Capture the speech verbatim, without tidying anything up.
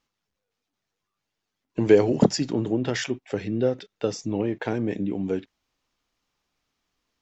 Wer hochzieht und runterschluckt, verhindert, dass neue Keime in die Umwelt gelangen.